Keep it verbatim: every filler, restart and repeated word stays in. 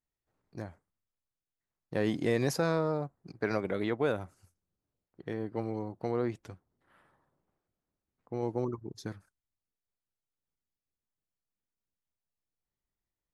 Ya. Y ahí, en esa, pero no creo que yo pueda. Eh, como, como lo he visto. ¿Cómo, cómo lo puedo hacer?